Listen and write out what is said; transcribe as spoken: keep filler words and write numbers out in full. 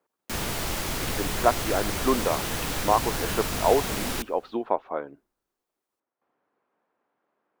Ich bin platt wie eine Flunder, rief Markus erschöpft aus und ließ sich aufs Sofa fallen.